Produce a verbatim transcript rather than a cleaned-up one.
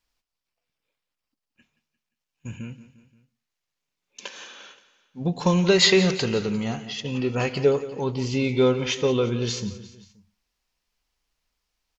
Hı hı. Bu konuda şey hatırladım ya. Şimdi belki de o, o diziyi görmüş de olabilirsin.